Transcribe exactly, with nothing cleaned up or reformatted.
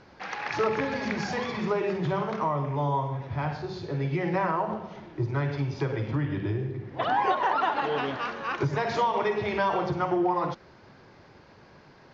So the fifties and sixties, ladies and gentlemen, are long past us, and the year now is nineteen seventy-three, you dig? This next song, when it came out, went to number one on